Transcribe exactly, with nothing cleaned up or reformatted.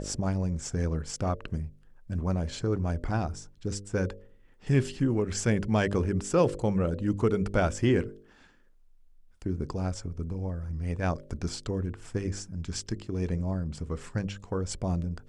The smiling sailor stopped me, and when I showed my pass, just said, "If you were Saint Michael himself, comrade, you couldn't pass here." Through the glass of the door, I made out the distorted face and gesticulating arms of a French correspondent